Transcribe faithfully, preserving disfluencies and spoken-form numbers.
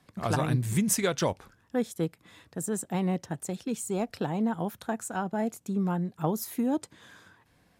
Klein. Also ein winziger Job. Richtig. Das ist eine tatsächlich sehr kleine Auftragsarbeit, die man ausführt.